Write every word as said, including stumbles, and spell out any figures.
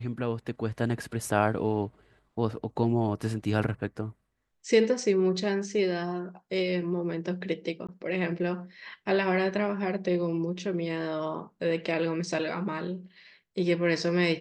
ejemplo, a vos te cuestan expresar o, o, o cómo te sentís al respecto? Siento así mucha ansiedad en momentos críticos. Por ejemplo, a la hora de trabajar tengo mucho miedo de que algo me salga mal y que por eso me